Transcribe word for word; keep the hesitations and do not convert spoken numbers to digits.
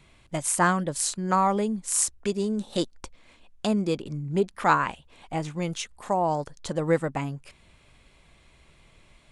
That sound of snarling, spitting hate ended in mid-cry as Wrench crawled to the riverbank.